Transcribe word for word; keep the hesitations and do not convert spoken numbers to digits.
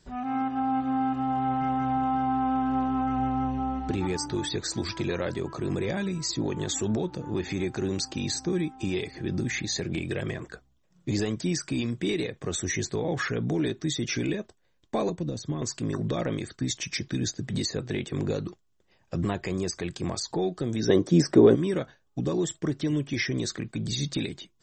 Приветствую всех слушателей радио Крым Реалии. Сегодня суббота, в эфире «Крымские истории», и я их ведущий Сергей Громенко. Византийская империя, просуществовавшая более тысячи лет, пала под османскими ударами в тысяча четыреста пятьдесят третьем году. Однако нескольким осколкам византийского мира удалось протянуть еще несколько десятилетий.